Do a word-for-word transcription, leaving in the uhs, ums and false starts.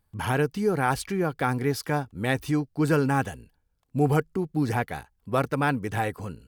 भारतीय राष्ट्रिय काङ्ग्रेसका म्याथ्यू कुजलनादन मुभट्टुपुझाका वर्तमान विधायक हुन्।